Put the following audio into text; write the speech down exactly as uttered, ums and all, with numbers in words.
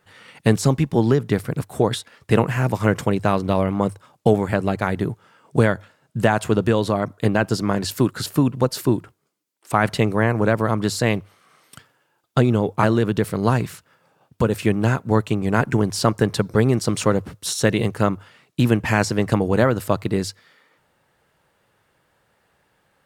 And some people live different, of course. They don't have one hundred twenty thousand dollars a month overhead like I do, where that's where the bills are, and that doesn't mind is food. Because food, what's food? Five, ten grand, whatever. I'm just saying, uh, you know, I live a different life. But if you're not working, you're not doing something to bring in some sort of steady income, even passive income or whatever the fuck it is,